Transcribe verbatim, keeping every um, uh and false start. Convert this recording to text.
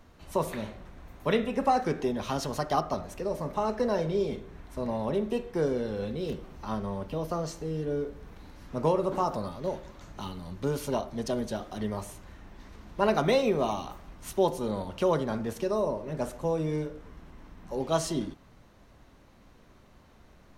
そうですね、オリンピックパークっていう話もさっきあったんですけど、そのパーク内にそのオリンピックにあの協賛している、まあ、ゴールドパートナー の, あのブースがめちゃめちゃあります。まあ、なんかメインはスポーツの競技なんですけど、なんかこういうおかしい